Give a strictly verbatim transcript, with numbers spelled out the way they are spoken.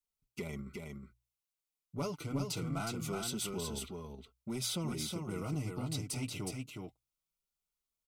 Game. Game. Welcome, Welcome to Man, to man versus. World. World. We're sorry, we're sorry that we're unable, we're unable to take your... Take your